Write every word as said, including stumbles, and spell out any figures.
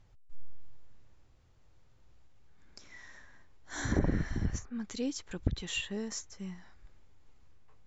смотреть про путешествия